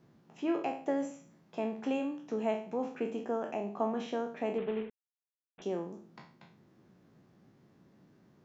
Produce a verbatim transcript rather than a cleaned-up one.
Few actors can claim to have both critical and commercial credibility and skill.